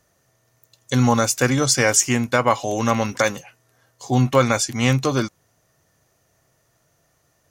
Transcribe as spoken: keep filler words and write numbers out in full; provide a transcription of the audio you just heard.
El monasterio se asienta bajo una montaña, junto al nacimiento del